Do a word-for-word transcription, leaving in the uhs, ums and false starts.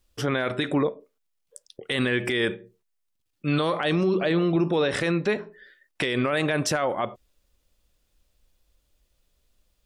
en el artículo en el que no hay, muy, hay un grupo de gente que no le ha enganchado a